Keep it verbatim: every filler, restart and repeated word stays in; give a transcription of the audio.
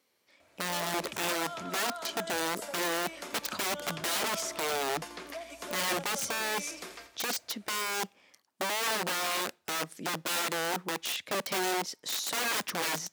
And I would like to do a, what's called a body scan. And this is just to be more aware of your body, which contains so much wisdom.